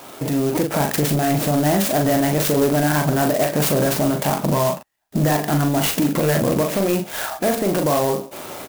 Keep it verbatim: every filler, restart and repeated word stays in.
do to practice mindfulness, and then like I said, we're going to have another episode that's going to talk about that on a much deeper level. But for me, let's think about